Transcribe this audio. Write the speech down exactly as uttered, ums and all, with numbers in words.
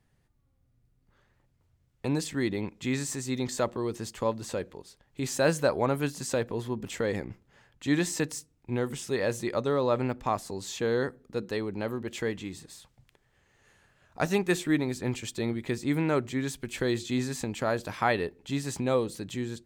In this reading, Jesus is eating supper with his twelve disciples. He says that one of his disciples will betray him. Judas sits nervously as the other eleven apostles share that they would never betray Jesus. I think this reading is interesting because even though Judas betrays Jesus and tries to hide it, Jesus knows that Judas,